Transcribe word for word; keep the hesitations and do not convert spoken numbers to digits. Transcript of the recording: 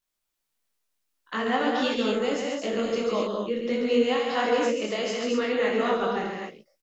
Adabakien ordez erroteko irtenbidea jarriz eta ez klimaren arloan bakarrik.